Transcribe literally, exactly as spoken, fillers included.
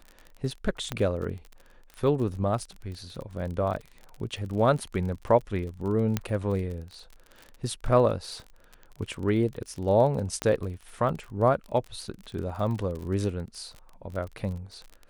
His picture gallery, filled with masterpieces of Van Dyck, which had once been the property of ruined cavaliers. His palace, which reared its long and stately front right opposite to the humbler residence of our kings,